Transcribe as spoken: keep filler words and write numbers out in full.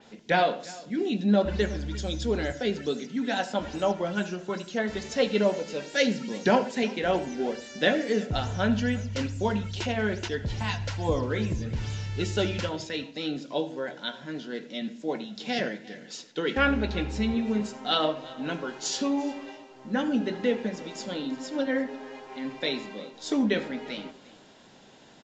Dose, you need to know the difference between Twitter and Facebook. If you got something over one hundred forty characters, take it over to Facebook. Don't take it overboard. There is a one hundred forty character cap for a reason. It's so you don't say things over one hundred forty characters. Three, kind of a continuance of number two, knowing the difference between Twitter and Facebook. Two different things.